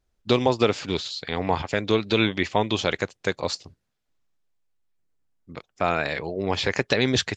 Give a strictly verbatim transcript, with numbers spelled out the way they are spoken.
دول مصدر الفلوس يعني، هم حرفيا دول دول اللي بيفندوا شركات التك اصلا. ب- ف وما شركات التأمين مش